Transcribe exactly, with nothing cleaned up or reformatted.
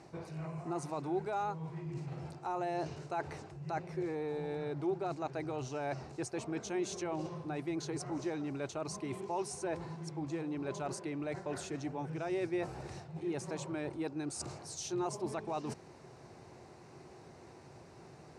Nazwa długa, ale tak, tak yy, długa, dlatego że jesteśmy częścią największej spółdzielni mleczarskiej w Polsce, spółdzielni mleczarskiej Mlekpol z siedzibą w Grajewie i jesteśmy jednym z, z trzynastu zakładów.